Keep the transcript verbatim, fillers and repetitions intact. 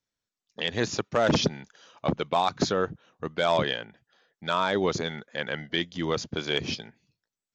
In his suppression of the Boxer Rebellion, Nye was in an ambiguous position.